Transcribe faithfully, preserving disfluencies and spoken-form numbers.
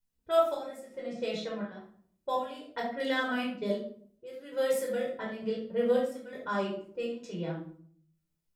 പ്രോഫോറസിസിന് ശേഷമുള്ള poly acrylamide gel irreversible അല്ലെങ്കിൽ reversible ആയി സ്റ്റെയിൻ ചെയ്യാം.